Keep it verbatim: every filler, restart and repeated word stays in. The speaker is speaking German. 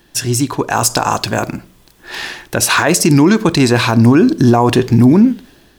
das Risiko erster Art werden. Das heißt, die Nullhypothese H null lautet nun,